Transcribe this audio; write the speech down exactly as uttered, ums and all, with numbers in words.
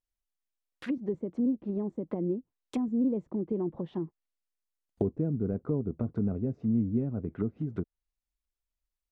Plus de sept mille clients cette année, quinze mille escomptés l'an prochain. Au terme de l'accord de partenariat signé hier avec l'Office de